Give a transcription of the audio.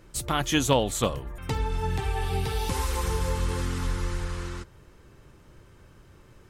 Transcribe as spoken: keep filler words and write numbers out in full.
patches also.